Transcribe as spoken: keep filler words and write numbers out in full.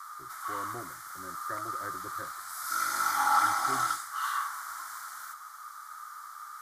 for a moment and then scrambled out of the pit.